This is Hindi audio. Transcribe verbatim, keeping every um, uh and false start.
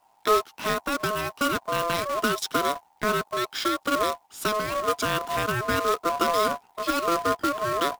एक खेती बनाकर अपना नाम दर्ज करें और अपने क्षेत्र में जमीन विचारधारा में लोगों को ज्ञान ढूंढे।